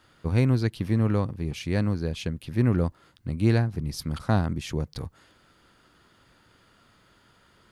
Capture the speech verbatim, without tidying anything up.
אלוהינו זה קיווינו לו, ויושיינו זה השם קיווינו לו, נגילה ונשמחה בישועתו.